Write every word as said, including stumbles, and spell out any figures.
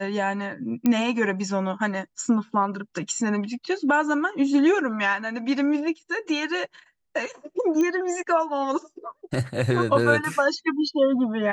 Yani neye göre biz onu hani sınıflandırıp da ikisine de müzik diyoruz. Bazen ben üzülüyorum yani. Hani biri müzikse diğeri diğeri müzik olmaması. Evet, O evet. böyle başka bir şey gibi